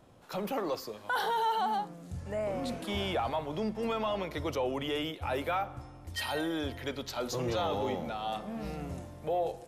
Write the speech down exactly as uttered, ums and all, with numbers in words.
감찰을 났어요. 네. 특히 아마 모든 부모의 마음은 그거죠. 우리 아이가 잘 그래도 잘 성장하고 있나. 음. 뭐